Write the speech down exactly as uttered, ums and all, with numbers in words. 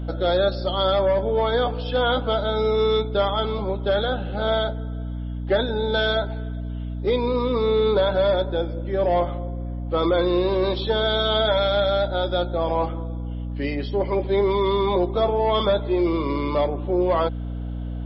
يسعى وهو يخشى فأنت عنه تلهى كلا إنها تذكرة فمن شاء ذكره في صحف مكرمة مرفوعة.